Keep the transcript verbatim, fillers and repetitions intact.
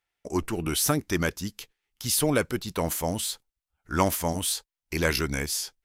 autour de cinq thématiques qui sont la petite enfance, l'enfance et la jeunesse.